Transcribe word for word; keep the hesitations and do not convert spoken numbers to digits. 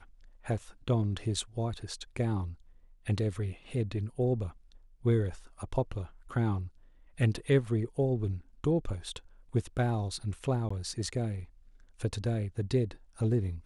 hath donned his whitest gown, and every head in Alba weareth a poplar crown, and every Alban doorpost with boughs and flowers is gay, for today the dead are living